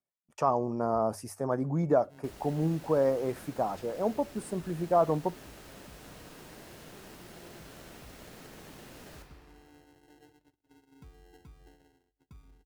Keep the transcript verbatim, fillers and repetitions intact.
c'ha un sistema di guida che comunque è efficace, è un po' più semplificato, un po' più...